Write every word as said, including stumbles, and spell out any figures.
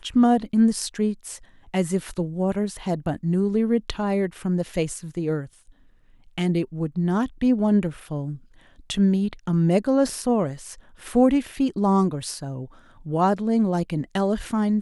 much mud in the streets as if the waters had but newly retired from the face of the earth, and it would not be wonderful to meet a megalosaurus forty feet long or so, waddling like an elephine